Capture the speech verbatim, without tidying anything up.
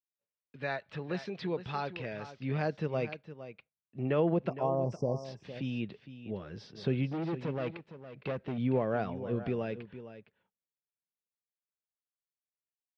that to listen to a podcast, you had to like know what the R S S feed was. So you needed to like get the U R L. It would be like